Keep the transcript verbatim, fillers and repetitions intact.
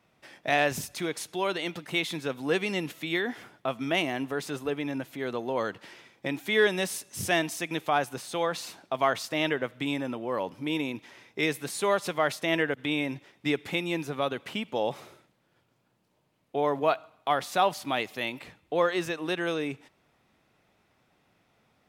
as to explore the implications of living in fear of man versus living in the fear of the Lord. And fear in this sense signifies the source of our standard of being in the world, meaning it is the source of our standard of being the opinions of other people or what ourselves might think, or is it literally